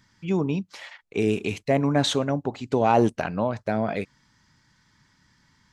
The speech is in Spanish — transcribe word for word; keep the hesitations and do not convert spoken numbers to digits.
Uyuni eh, está en una zona un poquito alta, ¿no? Está, eh,